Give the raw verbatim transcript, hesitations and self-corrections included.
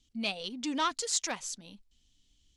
Nay, do not distress me.